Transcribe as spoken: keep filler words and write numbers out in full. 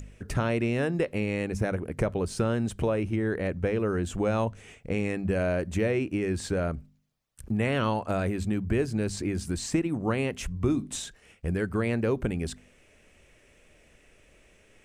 tight end, and has had a, a couple of sons play here at Baylor as well. And uh, Jay is uh, now, uh, his new business is the City Ranch Boots, and their grand opening is